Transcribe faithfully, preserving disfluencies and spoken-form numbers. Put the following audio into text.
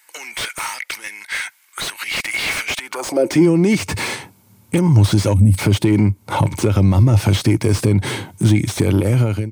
und atmen. So richtig versteht das Matteo nicht. Er muss es auch nicht verstehen. Hauptsache Mama versteht es, denn sie ist ja Lehrerin.